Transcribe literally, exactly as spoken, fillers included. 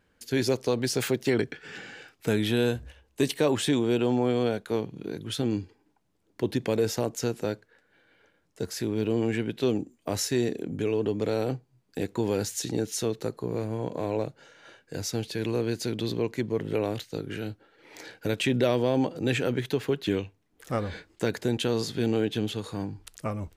stojí za to, aby se fotili. Takže teďka už si uvědomuju, jako, jak už jsem po ty padesátce, tak, tak si uvědomuju, že by to asi bylo dobré, jako vést si něco takového, ale já jsem v těchto věcech dost velký bordelář, takže radši dávám, než abych to fotil. Ano. Tak ten čas věnuji těm sochám. Ano.